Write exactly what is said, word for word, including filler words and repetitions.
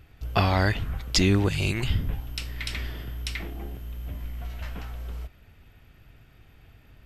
are doing